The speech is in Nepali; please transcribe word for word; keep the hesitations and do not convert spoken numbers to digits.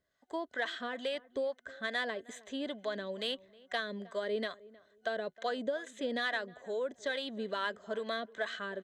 को प्रहारले तोपखानालाई स्थिर बनाउने काम गरेन, तर पैदल सेना र घोडचढी विभागहरूमा प्रहार